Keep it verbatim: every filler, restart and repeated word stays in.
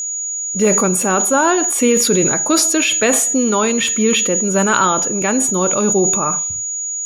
Der Konzertsaal zählt zu den akustisch besten neuen Spielstätten seiner Art in ganz Nordeuropa.